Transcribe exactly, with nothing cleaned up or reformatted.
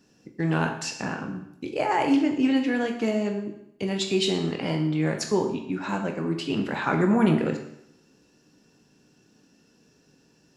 You're not, um, yeah, even even if you're like um, in education and you're at school, you, you have like a routine for how your morning goes.